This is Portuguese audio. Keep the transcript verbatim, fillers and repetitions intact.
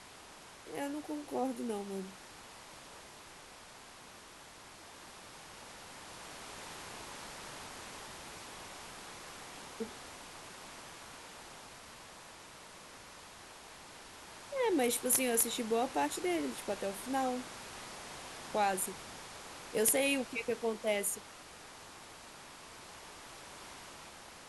Eu não concordo, não, mano. É, mas, tipo assim, eu assisti boa parte dele, tipo, até o final, quase. Eu sei o que que acontece.